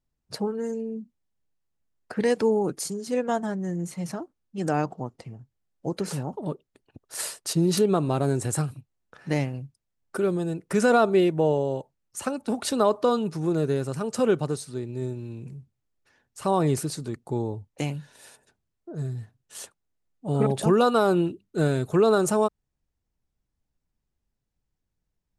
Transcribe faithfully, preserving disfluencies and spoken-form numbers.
저는 그래도 진실만 하는 세상이 나을 것 같아요. 어떠세요? 어, 진실만 말하는 세상? 네. 그러면은 그 사람이 뭐 상, 혹시나 어떤 부분에 대해서 상처를 받을 수도 있는 상황이 있을 수도 있고, 네. 예. 어, 그렇죠. 곤란한, 예, 곤란한 상황,